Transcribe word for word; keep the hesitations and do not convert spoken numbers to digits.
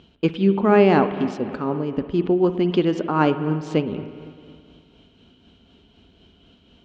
"If you cry out," he said calmly, "the people will think it is I who am singing."